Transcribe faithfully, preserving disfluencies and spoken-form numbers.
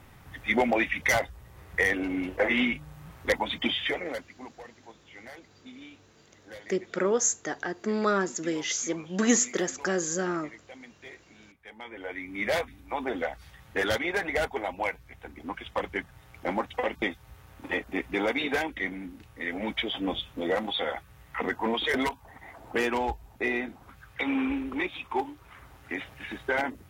objetivo modificar el, la, la Constitución, el artículo cuarto constitucional y la ley. Ты просто отмазываешься, быстро сказал. Directamente el tema de la dignidad, ¿no? De la, de la vida ligada con la muerte también, ¿no? Que es parte, la muerte es parte de, de, de la vida, aunque eh, muchos nos negamos a, a reconocerlo, pero eh, en México este, se está